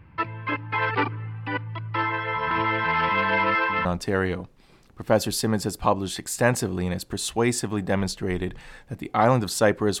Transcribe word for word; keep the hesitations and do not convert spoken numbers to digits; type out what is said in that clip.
Ontario. Professor Simmons has published extensively and has persuasively demonstrated that the island of Cyprus